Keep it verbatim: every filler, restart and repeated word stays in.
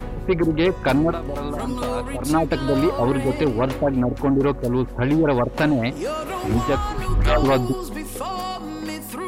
ವಲಸಿಗರಿಗೆ ಕನ್ನಡ ಬರಲ್ಲ ಅಂತ ಕರ್ನಾಟಕದಲ್ಲಿ ಅವ್ರ ಜೊತೆ ವರ್ತಾಗಿ ನಡ್ಕೊಂಡಿರೋ ಕೆಲವು ಸ್ಥಳೀಯರ ವರ್ತನೆ ನಿಜಕ್ಕೂ